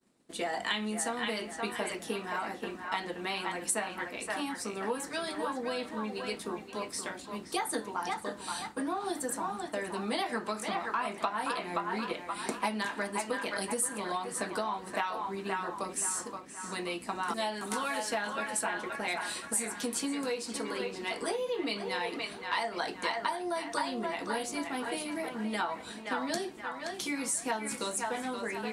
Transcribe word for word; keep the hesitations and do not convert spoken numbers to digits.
Yet. I mean, some of it because it came out at the end of May, and like I said, I'm working at camp, so there was really no way for me to get to a bookstore. So I guess it's the last book, but normally it's this author. The minute her book's come out, I buy and I read it. I have not read this book yet. Like, this is the longest I've gone without reading her books when they come out. That is Lord of Shadows by Cassandra Clare. This is a continuation to Lady Midnight. Lady Midnight, I liked it. I liked Lady Midnight. Would I say it's my favorite? No. So I'm really, I'm really curious to see how this goes. It's been over a year.